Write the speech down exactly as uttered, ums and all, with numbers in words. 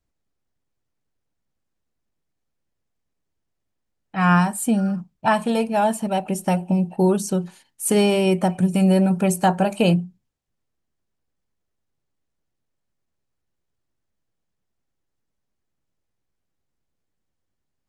Ah, sim. Ah, que legal. Você vai prestar concurso. Você está pretendendo prestar para quê?